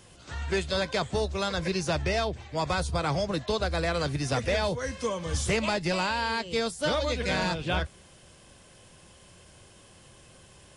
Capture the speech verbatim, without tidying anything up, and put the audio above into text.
Vejo daqui a pouco lá na Vila Isabel. Um abraço para a Rômulo e toda a galera da Vila Isabel. Foi, Thomas. Samba de lá que eu sou de cá. Já